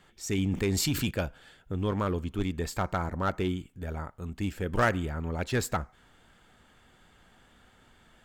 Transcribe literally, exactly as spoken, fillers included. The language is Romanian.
se intensifică în urma loviturii de stat a armatei de la întâi februarie anul acesta.